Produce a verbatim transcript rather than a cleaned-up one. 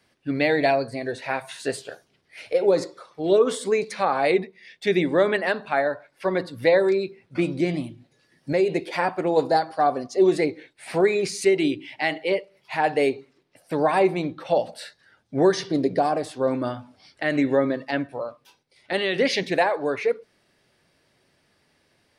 who married Alexander's half-sister. It was closely tied to the Roman Empire from its very beginning, made the capital of that province. It was a free city, and it had a thriving cult, worshiping the goddess Roma and the Roman emperor. And in addition to that worship,